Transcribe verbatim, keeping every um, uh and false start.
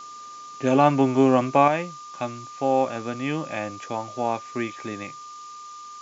Jalan Bunga Rampai Camphor Avenue and Chung Hwa Free Clinic